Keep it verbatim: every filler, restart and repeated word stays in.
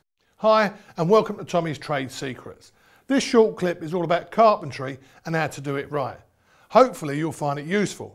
Hi and welcome to Tommy's Trade Secrets. This short clip is all about carpentry and how to do it right. Hopefully you'll find it useful.